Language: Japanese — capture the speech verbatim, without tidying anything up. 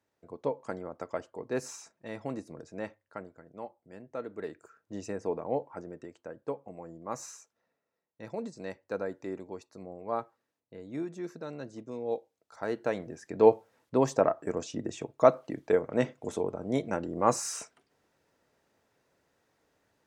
こと蟹和貴彦です、えー、本日もですねカニカニのメンタルブレイク人生相談を始めていきたいと思います、えー、本日ねいただいているご質問は、えー、優柔不断な自分を変えたいんですけどどうしたらよろしいでしょうかっていったようなねご相談になります。